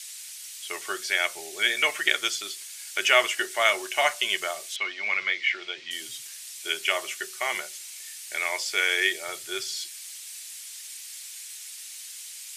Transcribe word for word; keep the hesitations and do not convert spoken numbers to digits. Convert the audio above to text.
So for example, and don't forget this is a JavaScript file we're talking about, so you want to make sure that you use the JavaScript comments. And I'll say uh, this